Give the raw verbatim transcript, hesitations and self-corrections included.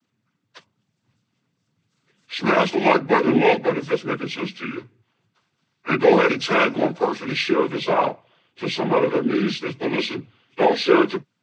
Smash the like button, love button if that's making sense to you. And go ahead and tag one person and share this out to somebody that needs this. But listen, don't share it to